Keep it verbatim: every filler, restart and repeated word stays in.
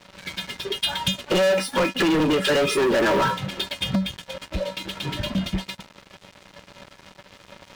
I-export ko yung difference ng dalawa.